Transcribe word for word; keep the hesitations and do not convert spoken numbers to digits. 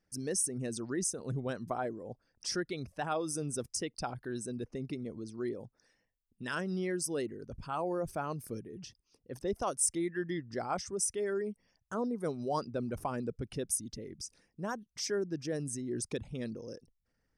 missing has recently went viral, tricking thousands of TikTokers into thinking it was real. Nine years later, the power of found footage. If they thought Skater Dude Josh was scary, I don't even want them to find the Poughkeepsie tapes. Not sure the Gen Zers could handle it.